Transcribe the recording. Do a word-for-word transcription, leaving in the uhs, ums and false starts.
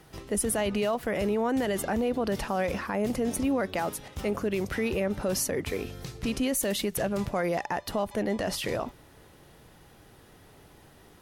This is ideal for anyone that is unable to tolerate high-intensity workouts, including pre- and post-surgery. P T Associates of Emporia at twelfth and Industrial.